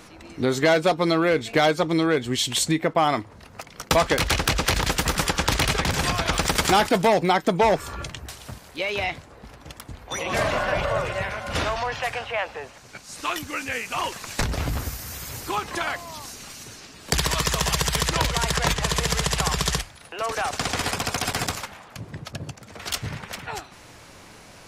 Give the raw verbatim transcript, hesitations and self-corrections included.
There's guys up on the ridge. Guys up on the ridge. We should sneak up on them. Fuck it. Knock them both. Knock them both. Yeah, yeah. No more second chances. Stun grenade out. Contact. Supply crates have been restocked. Load up.